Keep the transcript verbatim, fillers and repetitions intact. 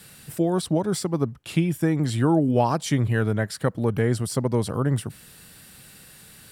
Forrest, what are some of the key things you're watching here the next couple of days with some of those earnings reports?